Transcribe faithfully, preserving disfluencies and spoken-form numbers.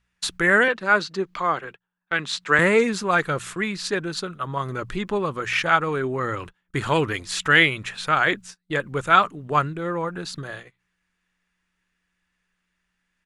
Spirit has departed, and strays like a free citizen among the people of a shadowy world, beholding strange sights, yet without wonder or dismay.